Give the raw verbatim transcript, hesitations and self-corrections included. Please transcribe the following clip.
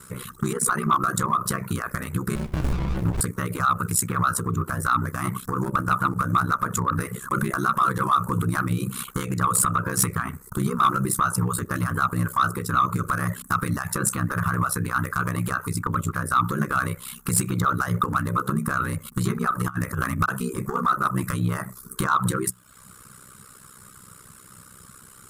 तो ये सारे मामला जो आप चेक किया करें, क्योंकि हो सकता है कि आप किसी के हवाले से कोई झूठा इल्जाम लगाएं और वो बंदा अपना मुकदमा अल्लाह पर छोड़ दे और फिर अल्लाह पाक जो आपको दुनिया में ही एक जाओ सबक सिखाएं। तो ये मामला भी इस बात से हो सकता है। लिहाजा अपने अल्फाज के चुनाव के ऊपर है, अपने लेक्चर्स के अंदर हर बात से ध्यान रखा करें कि आप किसी को झूठा इल्जाम तो लगा रहे, किसी की जो लाइफ को मारने पर तो नहीं कर रहे, तो ये भी आप ध्यान रखा करें। बाकी एक और बात आपने कही है कि आप जब